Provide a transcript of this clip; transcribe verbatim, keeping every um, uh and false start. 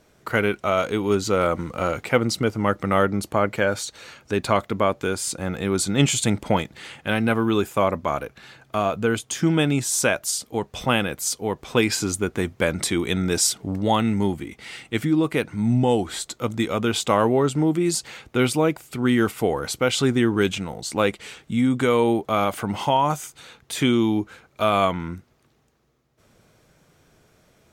credit. Uh, it was um, uh, Kevin Smith and Mark Bernardin's podcast. They talked about this, and it was an interesting point, and I never really thought about it. Uh, there's too many sets or planets or places that they've been to in this one movie. If you look at most of the other Star Wars movies, there's like three or four, especially the originals. Like, you go uh, from Hoth to... Um,